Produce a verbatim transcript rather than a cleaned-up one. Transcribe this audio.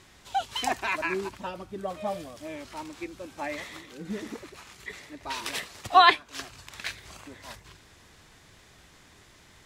วันนี้พามากินลองช่องเหรอเออพามากินต้นไทรในป่าโอ้ย